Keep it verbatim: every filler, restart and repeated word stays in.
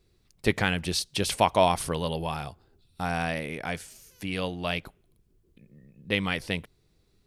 to kind of just, just fuck off for a little while. I I feel like they might think